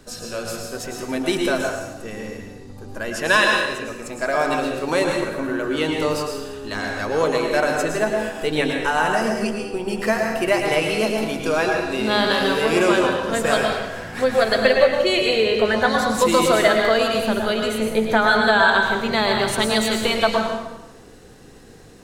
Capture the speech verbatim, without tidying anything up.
Los, los instrumentistas eh, tradicionales, los que se encargaban de los instrumentos, por ejemplo los vientos, la, la voz, la guitarra, etcétera, tenían a Danai Huinica, que era la guía espiritual de, no, no, no, de muy grupo. Fuerte, muy, o sea, fuerte, muy fuerte. Pero ¿por qué eh, comentamos un poco sí, sobre Arcoiris? Arcoiris, esta banda argentina de los años setenta. Por...